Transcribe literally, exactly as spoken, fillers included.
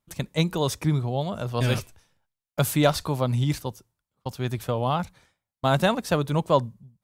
geen enkele scrim gewonnen. Het was ja. echt een fiasco van hier tot god weet ik veel waar. Maar uiteindelijk zijn we toen ook wel